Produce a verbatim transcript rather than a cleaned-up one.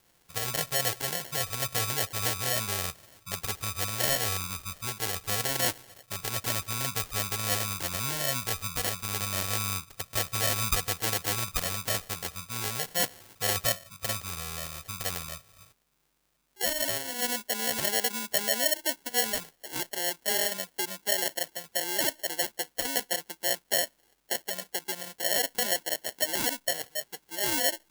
que al resto de las clases no se olvida que requieran de, de presencialidad desde el diecisiete de febrero, de tener conocimientos si han tenido algún inconveniente, si por ahí tuvieron algún, cualquier algún protocolo COVID para evitar ser positivo y eso, pero está tranquilo, digamos, sin problemas.